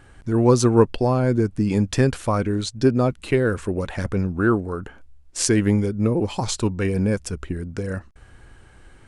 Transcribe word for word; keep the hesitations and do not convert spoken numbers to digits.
There was a reply that the intent fighters did not care for what happened rearward, saving that no hostile bayonets appeared there.